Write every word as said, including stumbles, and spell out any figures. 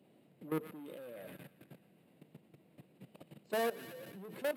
with the air. So you could